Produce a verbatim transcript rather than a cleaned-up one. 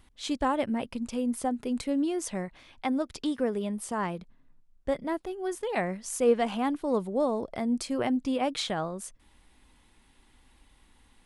She thought it might contain something to amuse her, and looked eagerly inside. But nothing was there, save a handful of wool and two empty eggshells.